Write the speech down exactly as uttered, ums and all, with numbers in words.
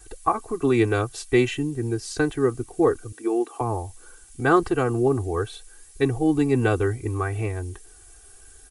awkwardly enough stationed in the center of the court of the old hall, mounted on one horse and holding another in my hand.